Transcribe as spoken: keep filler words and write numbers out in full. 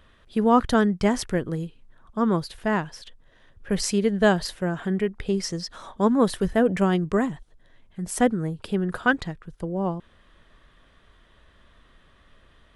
He walked on desperately, almost fast, proceeded thus for a hundred paces, almost without drawing breath, and suddenly came in contact with the wall.